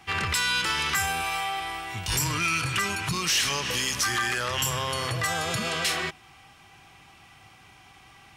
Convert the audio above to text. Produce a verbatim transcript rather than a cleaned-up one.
ভুলটুকু সবই যে আমার